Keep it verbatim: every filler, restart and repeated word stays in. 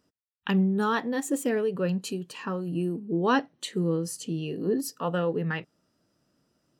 I'm not necessarily going to tell you what tools to use, although we might